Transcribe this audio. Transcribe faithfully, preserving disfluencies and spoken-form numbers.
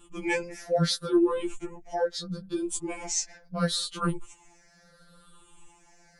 The men forced their way through parts of the dense mass by strength.